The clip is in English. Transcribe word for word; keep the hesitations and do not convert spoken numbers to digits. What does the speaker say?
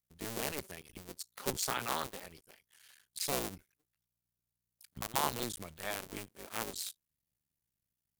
do anything, and he would co-sign on to anything. So my mom loses my dad. We, I was